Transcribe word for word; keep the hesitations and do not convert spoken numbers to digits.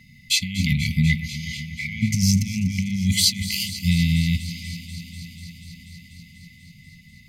şey geliyor. Hani diziden böyle yüksek e,